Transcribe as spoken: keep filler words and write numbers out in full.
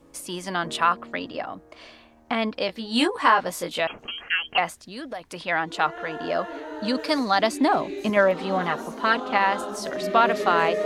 Season on Chalk Radio. And if you have a suggestion guest you'd like to hear on Chalk Radio, you can let us know in a review on Apple Podcasts or Spotify,